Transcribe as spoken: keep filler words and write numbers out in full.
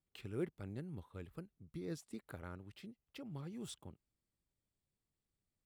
کھلٲڑۍ پننین مخٲلفن بے عزتی کران وچھنۍ چھ مایوس کن۔